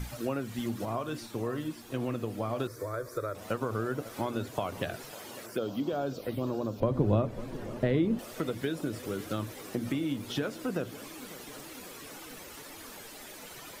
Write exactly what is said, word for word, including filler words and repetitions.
one of the wildest stories and one of the wildest lives that I've ever heard on this podcast. So you guys are going to want to buckle up, A, for the business wisdom, and B, just for the